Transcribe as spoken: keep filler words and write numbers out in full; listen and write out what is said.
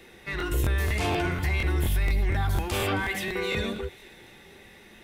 Ain't a thing, ain't a thing that will frighten you.